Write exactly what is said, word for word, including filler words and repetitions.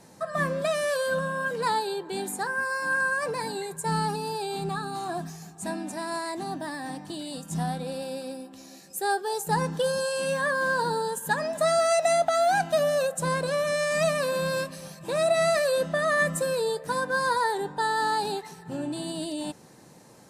मनले उनलाई बिर्सनै चाहेन, सम्झन बाँकी छ रे सबै सकियो, सम्झन बाँकी छ रे। धेरै पछि खबर पाए उनी